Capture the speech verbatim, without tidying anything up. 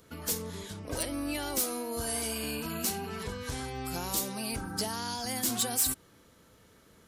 When you're away, call me darling, just